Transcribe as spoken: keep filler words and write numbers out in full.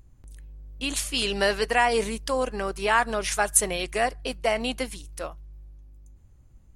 Il film vedrà il ritorno di Arnold Schwarzenegger e Danny DeVito.